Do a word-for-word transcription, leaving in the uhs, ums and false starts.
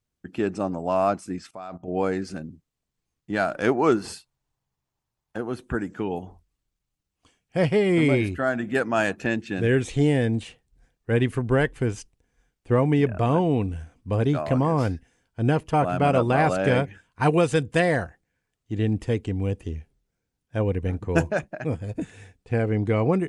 kids on the lodge, these five boys. And yeah, it was, it was pretty cool. Hey, somebody's trying to get my attention. There's Hinge, ready for breakfast. Throw me yeah, a bone, buddy. Come on. Enough talk about Alaska. I wasn't there. You didn't take him with you. That would have been cool to have him go. I wonder,